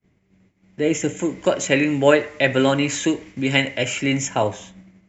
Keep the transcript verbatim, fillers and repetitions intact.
there is a food court selling boiled abalone soup behind Ashlyn's house